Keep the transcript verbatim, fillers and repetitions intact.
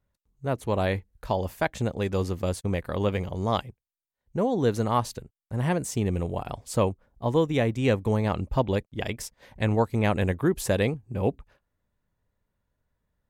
That's what I call affectionately those of us who make our living online. Noah lives in Austin, and I haven't seen him in a while, so although the idea of going out in public, yikes, and working out in a group setting, nope,